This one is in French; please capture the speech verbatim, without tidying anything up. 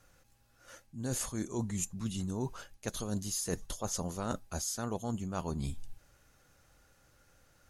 neuf rue Auguste Boudinot, quatre-vingt-dix-sept, trois cent vingt à Saint-Laurent-du-Maroni